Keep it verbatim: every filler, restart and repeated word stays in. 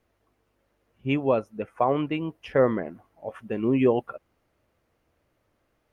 He was the founding chairman of the New York Association.